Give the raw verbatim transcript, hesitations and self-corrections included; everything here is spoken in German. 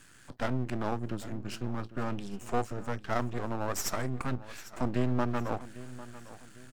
dann genau wie du es eben beschrieben hast, Björn, diesen Vorführeffekt haben, die auch nochmal was zeigen können, von denen man dann auch